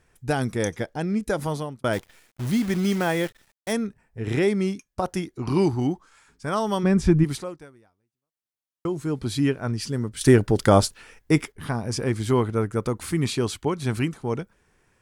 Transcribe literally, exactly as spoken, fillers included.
Duinkerke, Anita van Zandwijk, Wiebe Niemeyer en Remy Patiruhu. Zijn allemaal mensen die besloten hebben, ja, zoveel plezier aan die Slimmer Presteren podcast. Ik ga eens even zorgen dat ik dat ook financieel support. Die zijn vriend geworden.